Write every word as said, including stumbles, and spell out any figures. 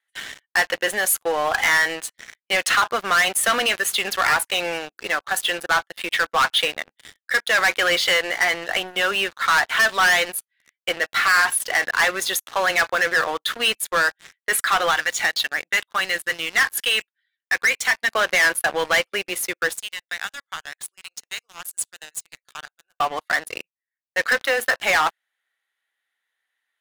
at the business school, and you know, top of mind, so many of the students were asking you know questions about the future of blockchain and crypto regulation, and I know you've caught headlines in the past, and I was just pulling up one of your old tweets where this caught a lot of attention, right? Bitcoin is the new Netscape, a great technical advance that will likely be superseded by other products, leading to big losses for those who get caught up in the bubble frenzy. The cryptos that pay off